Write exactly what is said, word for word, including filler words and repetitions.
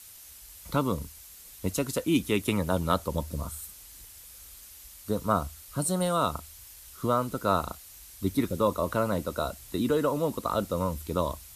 多分、めちゃくちゃいい経験になるなと思ってます。で、まあ、初めは、不安とか、できるかどうかわからないとかっていろいろ思うことあると思うんですけど、